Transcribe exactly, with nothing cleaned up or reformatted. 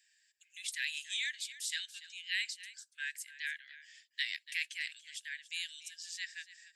Nu sta je hier, dus je hebt zelf ook die reis gemaakt en daardoor, nou ja, kijk jij anders naar de wereld en ze zeggen,